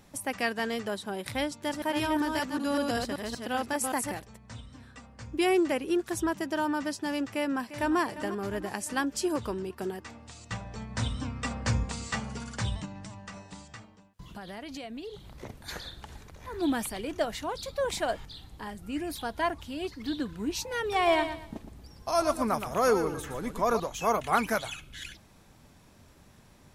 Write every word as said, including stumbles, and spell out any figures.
بسته کردن داشت‌های خشت در قریه آمده بود و داشت خشت را بسته کرد. بیاییم در این قسمت دراما بشنویم که محکمه در مورد اسلم چی حکم می کند. پدر جمیل، اما مسئله داشت‌ها چطور شد؟ از دیروز فتر که هیچ دود و بویش نمیایه. حالا خود نفرهای ولسوالی کار داشت‌ها را بند کردن.